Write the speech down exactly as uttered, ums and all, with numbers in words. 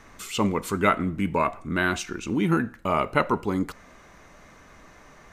somewhat forgotten bebop masters. And we heard uh, Pepper playing